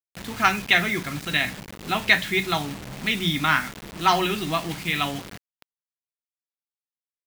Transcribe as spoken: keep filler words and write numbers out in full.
ทุกครั้งแกก็อยู่กับนักแสดงแล้วแกทวีตเราไม่ดีมากเราเลยรู้สึกว่าโอเคเรา